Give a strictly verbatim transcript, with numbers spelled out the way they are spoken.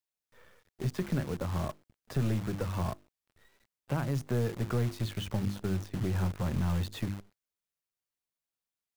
is to connect with the heart, to lead with the heart. That is the, the greatest responsibility we have right now, is to